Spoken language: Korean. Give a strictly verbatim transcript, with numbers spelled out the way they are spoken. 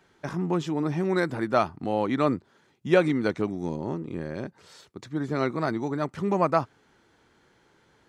한 번씩 오는 행운의 달이다. 뭐 이런 이야기입니다. 결국은 예, 뭐 특별히 생각할 건 아니고 그냥 평범하다.